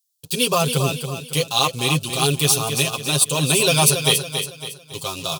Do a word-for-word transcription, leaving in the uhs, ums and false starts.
اتنی بار کہوں کہ آپ میری دکان کے سامنے اپنا اسٹال نہیں لگا سکتے؟ دکاندار